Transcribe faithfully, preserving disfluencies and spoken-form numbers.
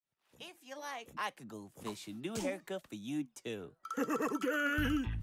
If you like, I could go fishing. New haircut for you, too. Okay.